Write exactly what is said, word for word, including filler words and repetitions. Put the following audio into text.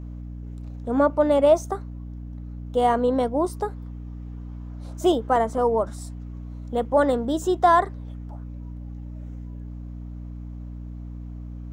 Yo me voy a poner esta, que a mí me gusta. Sí, para S E O Wars. Le ponen visitar.